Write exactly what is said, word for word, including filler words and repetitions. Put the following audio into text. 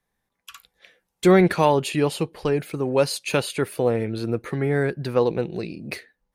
During college he also played for the West Chester Flames in the Premier Development League.